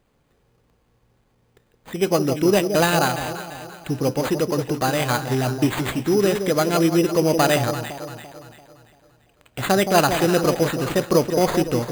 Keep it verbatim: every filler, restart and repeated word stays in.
Así que cuando tú declaras tu propósito con tu pareja y las vicisitudes que van a vivir como pareja, esa declaración de propósito, ese propósito